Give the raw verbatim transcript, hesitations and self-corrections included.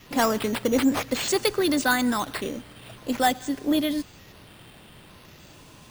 intelligence that isn't specifically designed not to. It's likely to